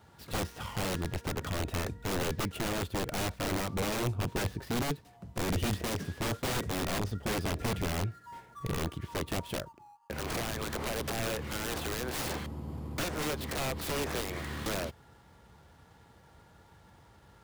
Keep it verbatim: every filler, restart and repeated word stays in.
It's just hard with this type of content. Anyway, big challenge to it. I found not boring. Hopefully I succeeded. And a huge thanks to Fortnite and all the supporters on Patreon. And keep your flight chops sharp. Flying like a fighter pilot, Mister Inns. Nothing much cops, anything. Right.